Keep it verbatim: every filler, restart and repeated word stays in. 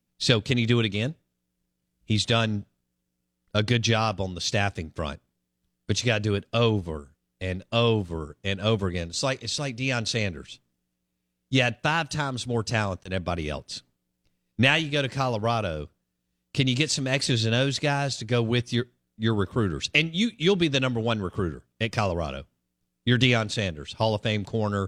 So can he do it again? He's done a good job on the staffing front, but you got to do it over and over and over again. It's like it's like Deion Sanders. You had five times more talent than everybody else. Now you go to Colorado. Can you get some X's and O's guys to go with your, your recruiters? And you, you'll be the number one recruiter at Colorado. You're Deion Sanders, Hall of Fame corner,